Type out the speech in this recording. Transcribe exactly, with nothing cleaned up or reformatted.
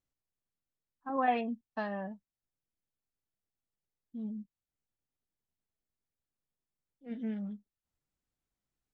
thói quen. Ờ. Ừ. Ừ. Ừ.